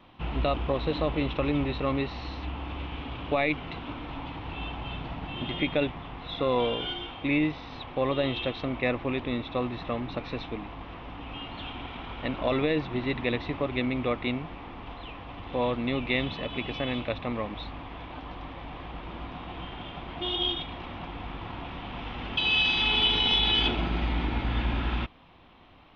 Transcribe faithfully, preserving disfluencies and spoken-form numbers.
The process of installing this ROM is quite difficult, so please follow the instruction carefully to install this ROM successfully, and always visit galaxy four gaming dot in for new games, application and custom ROMs.